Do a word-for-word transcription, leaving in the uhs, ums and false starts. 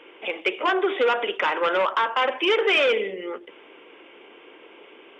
¿Cuándo se va a aplicar? Bueno, a partir del